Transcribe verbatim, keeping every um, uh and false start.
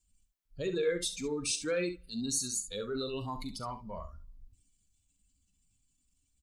Hey there, it's George Strait, and this is Every Little Honky Tonk Bar.